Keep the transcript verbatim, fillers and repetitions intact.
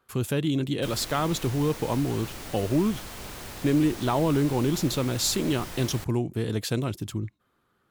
fået fat i en af de allerskarpeste hoveder på området overhovedet, nemlig Laura Lynggaard Nielsen, som er senior antropolog ved Alexandra Instituttet.